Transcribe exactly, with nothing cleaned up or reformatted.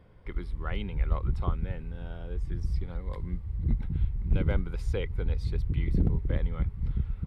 it was raining a lot of the time then. Uh, this is, you know, what, November the sixth, and it's just beautiful. But anyway,